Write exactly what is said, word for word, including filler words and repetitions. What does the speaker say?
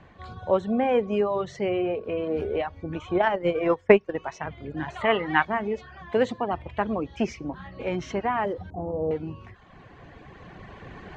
os medios, e, e, e a publicidade e o feito de pasar por nas teles, nas radios, todo eso pode aportar moitísimo. En xeral, o,